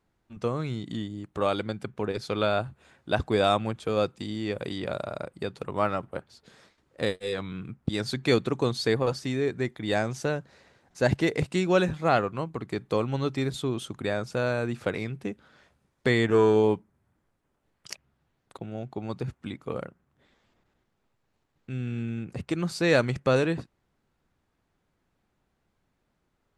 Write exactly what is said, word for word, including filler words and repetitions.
montón y, y probablemente por eso la- las cuidaba mucho a ti y a, y a tu hermana, pues. Eh, em, pienso que otro consejo así de, de crianza, o sea, es que, es que igual es raro, ¿no? Porque todo el mundo tiene su, su crianza diferente, pero ¿cómo, cómo te explico? A ver. Mm, es que no sé, a mis padres,